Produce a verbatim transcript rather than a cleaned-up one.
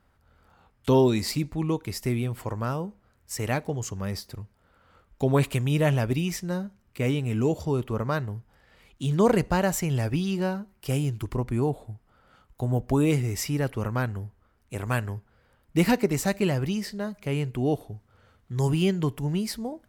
Todo discípulo que esté bien formado será como su maestro. ¿Cómo es que miras la brizna que hay en el ojo de tu hermano y no reparas en la viga que hay en tu propio ojo? ¿Cómo puedes decir a tu hermano, hermano, deja que te saque la brizna que hay en tu ojo, no viendo tú mismo